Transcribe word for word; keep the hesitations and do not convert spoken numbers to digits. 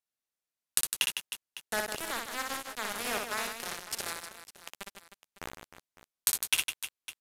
Latin anyaka aryo man